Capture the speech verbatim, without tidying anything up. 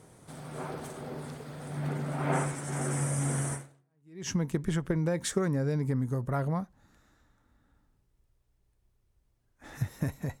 Γυρίσουμε και πίσω πενήντα έξι χρόνια, δεν είναι και μικρό πράγμα.